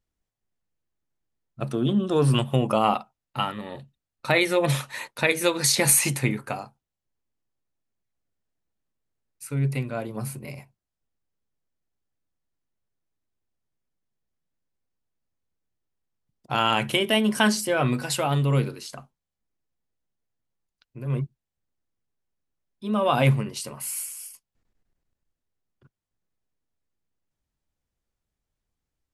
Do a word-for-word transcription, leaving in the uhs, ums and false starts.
あと、Windows の方が、あの、改造の改造がしやすいというか、そういう点がありますね。ああ、携帯に関しては昔は Android でした。でも、今は iPhone にしてます。